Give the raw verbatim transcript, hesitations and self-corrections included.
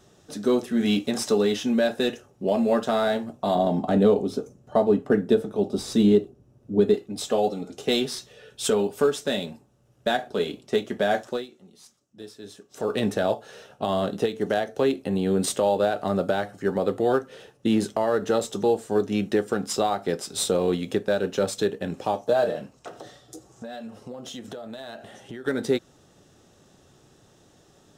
To go through the installation method one more time. Um, I know it was probably pretty difficult to see it with it installed into the case. So first thing, backplate. Take your backplate, and you, this is for Intel. Uh, you take your backplate and you install that on the back of your motherboard. These are adjustable for the different sockets, so you get that adjusted and pop that in. Then once you've done that, you're going to take